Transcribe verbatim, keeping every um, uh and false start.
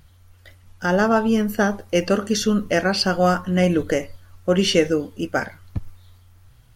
Alaba bientzat etorkizun errazagoa nahi luke, horixe du ipar.